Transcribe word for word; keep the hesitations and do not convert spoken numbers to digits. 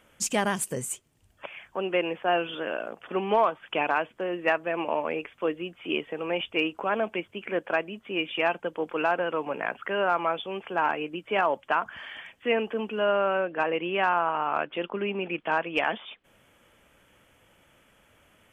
chiar astăzi? Un vernissaj frumos chiar astăzi. Avem o expoziție, se numește Icoană pe sticlă, tradiție și artă populară românească. Am ajuns la ediția a opta. Se întâmplă Galeria Cercului Militar Iași.